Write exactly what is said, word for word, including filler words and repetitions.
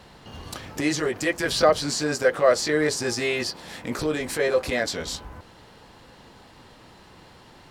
These are addictive substances that cause serious disease, including fatal cancers.